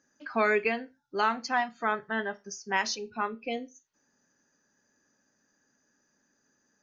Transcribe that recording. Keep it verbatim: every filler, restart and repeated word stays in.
Corrigan, longtime frontman of the Smashing Pumpkins.